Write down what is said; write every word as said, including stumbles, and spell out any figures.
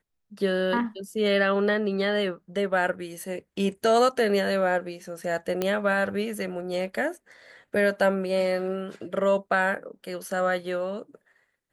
Yo, Ah, yo sí era una niña de, de Barbies, eh, y todo tenía de Barbies, o sea, tenía Barbies de muñecas, pero también ropa que usaba yo.